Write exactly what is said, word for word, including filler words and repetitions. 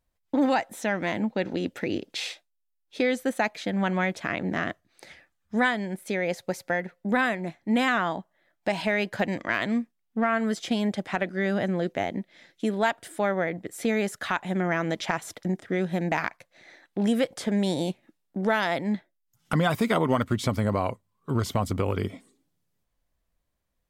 what sermon would we preach? Here's the section one more time that, "Run," Sirius whispered. "Run, now." But Harry couldn't run. Ron was chained to Pettigrew and Lupin. He leapt forward, but Sirius caught him around the chest and threw him back. "Leave it to me. Run." I mean, I think I would want to preach something about responsibility.